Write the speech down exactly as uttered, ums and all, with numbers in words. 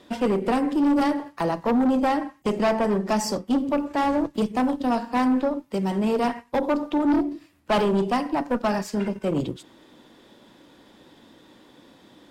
De tranquilidad a la comunidad. Se trata de un caso importado y estamos trabajando de manera oportuna para evitar la propagación de este virus.